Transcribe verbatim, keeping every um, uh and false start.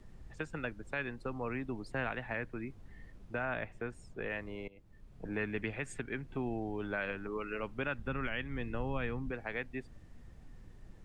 إحساس إنك بتساعد إنسان مريض وبتسهل عليه حياته دي، ده إحساس يعني اللي اللي بيحس بقيمته، اللي اللي ربنا اداله العلم إن هو يقوم بالحاجات دي